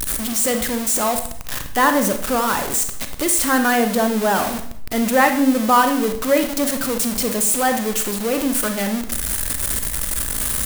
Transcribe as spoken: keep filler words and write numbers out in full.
And he said to himself, "That is a prize. This time I have done well." And dragging the body with great difficulty to the sledge which was waiting for him,